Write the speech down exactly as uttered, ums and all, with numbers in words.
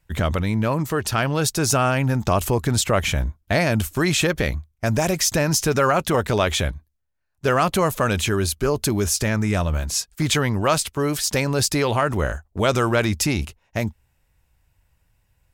company known for timeless design and thoughtful construction and free shipping, and that extends to their outdoor collection. Their outdoor furniture is built to withstand the elements, featuring rust-proof stainless steel hardware, weather-ready teak, and